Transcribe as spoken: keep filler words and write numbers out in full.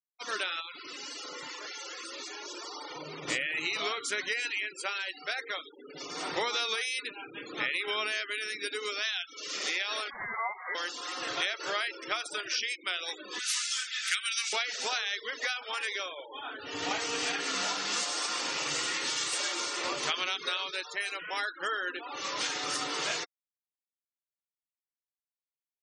down. And he looks again inside Beckham for the lead, and he won't have anything to do with that. The Allen F. Wright Custom Sheet Metal coming to the white flag. We've got one to go. Coming up now, the ten of Mark Hurd.